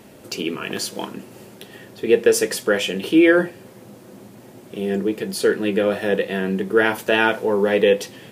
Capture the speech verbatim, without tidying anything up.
t minus one. So we get this expression here, and we could certainly go ahead and graph that or write it